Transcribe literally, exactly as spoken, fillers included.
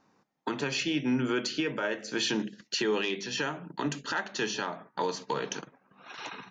Unterschieden wird hierbei zwischen theoretischer und praktischer Ausbeute.